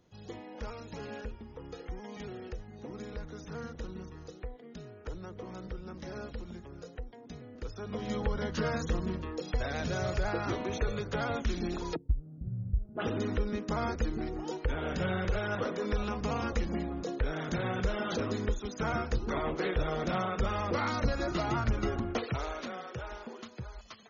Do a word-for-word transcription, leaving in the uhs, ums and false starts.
Dance it, booty like a circle. And I go handle them carefully. Plus I know you wanna dress for me. Da da da, baby, show me dance to me. Baby, do me party me. Da da da, baby, let them party me. Da da da, show me no success. Come be da da da, family, family.